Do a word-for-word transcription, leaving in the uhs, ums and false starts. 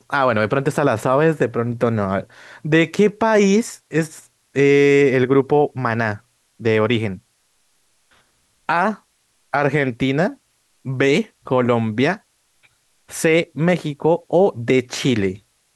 Ah, bueno, de pronto está las aves, de pronto no. ¿De qué país es eh, el grupo Maná de origen? A, Argentina, B, Colombia, C, México o D, Chile.